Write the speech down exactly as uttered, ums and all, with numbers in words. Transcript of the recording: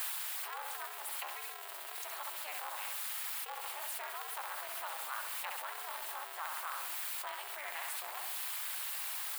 Planning for your next trip?